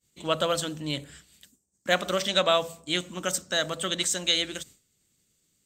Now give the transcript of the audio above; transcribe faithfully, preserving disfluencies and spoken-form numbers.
वातावरण से बनती है। पर्याप्त रोशनी का भाव ये उत्पन्न कर सकता है। बच्चों की दिक्क संख्या ये भी कर